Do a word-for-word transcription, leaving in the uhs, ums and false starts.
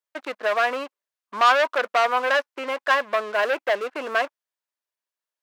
चित्रवाणी माळो करपा वांगडाच तिणें कांय बंगाली टेलिफिल्मांय